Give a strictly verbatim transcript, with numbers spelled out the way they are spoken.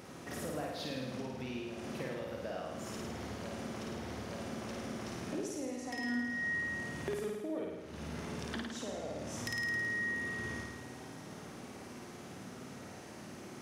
selection will be Carol of the Bells. Are you serious right now? It's important. I'm sure it is.